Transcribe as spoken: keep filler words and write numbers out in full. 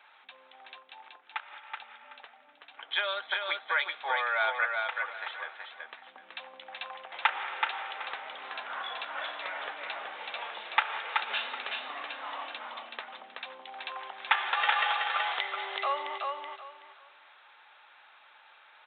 Just a quick break for uh, breakfast.